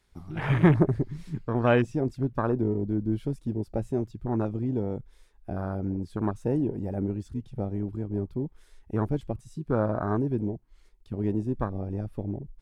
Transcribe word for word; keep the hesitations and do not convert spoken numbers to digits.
On va essayer un petit peu de parler de, de- de choses qui vont se passer un petit peu en avril euh, euh, sur Marseille. Il y a la mûrisserie qui va réouvrir bientôt. Et en fait, je participe à, à un événement qui est organisé par euh, Léa Formand.